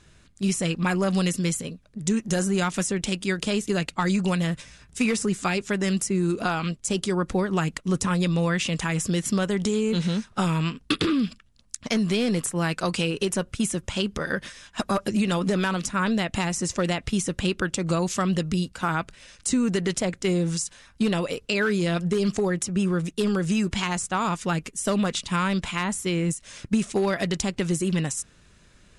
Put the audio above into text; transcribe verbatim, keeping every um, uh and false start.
You say, my loved one is missing. Do, does the officer take your case? You're like, are you going to fiercely fight for them to um, take your report like LaTanya Moore, Shantaya Smith's mother did? Mm-hmm. Um, and then it's like, okay, it's a piece of paper. Uh, you know, the amount of time that passes for that piece of paper to go from the beat cop to the detective's, you know, area, then for it to be rev- in review, passed off. Like, so much time passes before a detective is even a